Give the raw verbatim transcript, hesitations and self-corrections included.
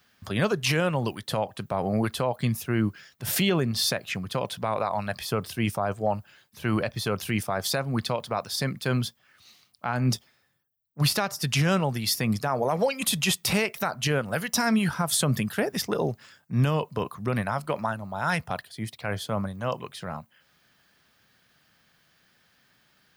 You know the journal that we talked about when we were talking through the feelings section? We talked about that on episode three fifty-one through episode three fifty-seven. We talked about the symptoms and we started to journal these things down. Well, I want you to just take that journal. Every time you have something, create this little notebook running. I've got mine on my iPad because I used to carry so many notebooks around.